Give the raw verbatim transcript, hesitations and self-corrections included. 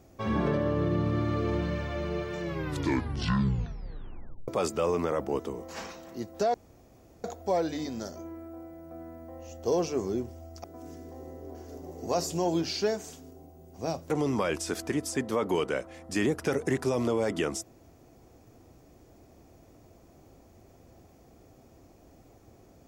Опоздала на работу. Итак, Полина, что же вы? У вас новый шеф? Вам. Герман Мальцев, тридцать два года, директор рекламного агентства.